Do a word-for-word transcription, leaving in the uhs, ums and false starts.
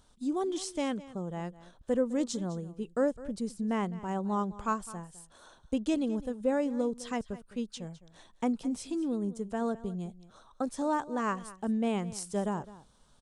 You understand, Clodagh, that originally the earth produced men by a long process, beginning with a very low type of creature, and continually developing it, until at last a man stood up.